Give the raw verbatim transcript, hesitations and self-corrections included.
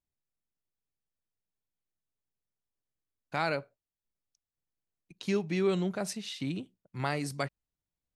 Cara, Kill Bill eu nunca assisti, mas